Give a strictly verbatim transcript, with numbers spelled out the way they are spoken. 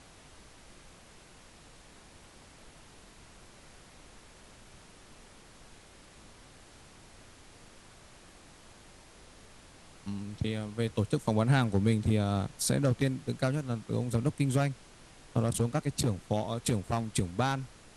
Thì về tổ chức phỏng vấn hàng của mình thì sẽ đầu tiên đứng cao nhất là từ ông giám đốc kinh doanh, sau đó xuống các cái trưởng phó, trưởng phòng, trưởng ban,